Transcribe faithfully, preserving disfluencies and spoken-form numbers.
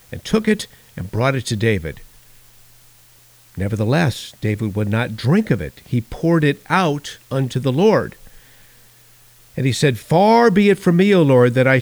and took it and brought it to David. Nevertheless, David would not drink of it. He poured it out unto the Lord. And he said, Far be it from me, O Lord, that I